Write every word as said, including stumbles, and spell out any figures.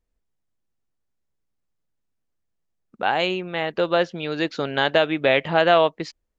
भाई मैं तो बस म्यूजिक सुनना था, अभी बैठा था ऑफिस